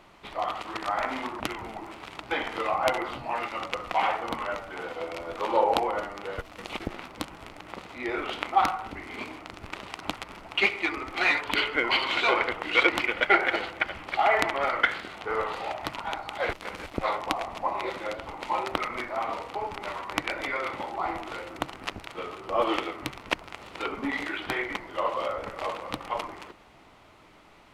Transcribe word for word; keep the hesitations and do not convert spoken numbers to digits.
Doctor Green, I knew to think that I was smart enough to buy them at uh, the low, and uh, he is not to be kicked in the pants. I'm, uh, uh, I, I talk about money, I've got some money that I made out of a book, never made any other in my life that, that other than the meager savings of a, of a